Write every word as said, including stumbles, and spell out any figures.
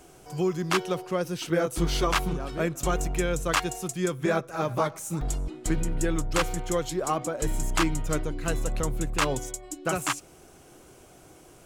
Wohl die Midlife-Crisis schwer zu schaffen. Ein zwanzigjähriger sagt jetzt zu dir, werd erwachsen. Bin im Yellow Dress wie Georgie, aber es ist Gegenteil. Der Kaiser Clown fliegt raus. Das ist